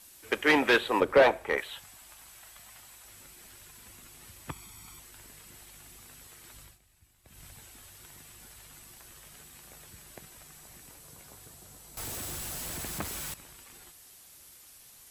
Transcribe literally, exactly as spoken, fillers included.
Between this and the crankcase.